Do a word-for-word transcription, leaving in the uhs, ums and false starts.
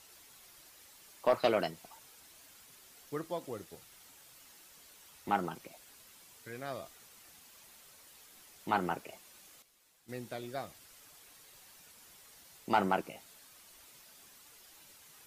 Jorge Lorenzo. Cuerpo a cuerpo. Marc Márquez. Frenada. Marc Márquez. Mentalidad. Marc Márquez.